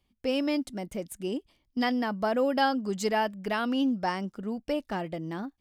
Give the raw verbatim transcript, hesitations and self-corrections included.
payment ಮೆಥಡ್ಸ್‌ಗೆ ನನ್ನ Baroda Gujarat Gramin bank RuPay ಕಾರ್ಡನ್ನ